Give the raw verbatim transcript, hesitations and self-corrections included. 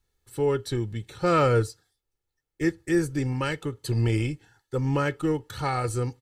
forward to, because it is the micro, to me, the microcosm